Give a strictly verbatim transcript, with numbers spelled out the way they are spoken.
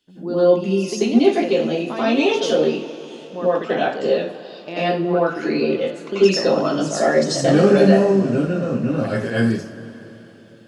will be significantly financially more productive and more creative. Please go on. I'm sorry to set it No, no, for that. no, no, no, no, no, no. I, I mean,